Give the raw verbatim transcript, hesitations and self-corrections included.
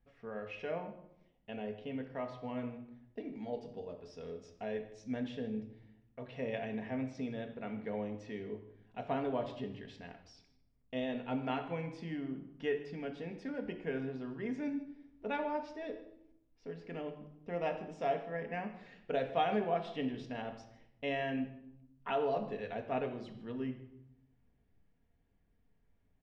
for our show, and I came across one, I think multiple episodes. I mentioned, okay, I haven't seen it, but I'm going to. I finally watched Ginger Snaps. And I'm not going to get too much into it because there's a reason that I watched it. So we're just going to throw that to the side for right now. But I finally watched Ginger Snaps, and I loved it. I thought it was really